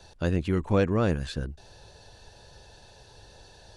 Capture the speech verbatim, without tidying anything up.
I think you are quite right, I said.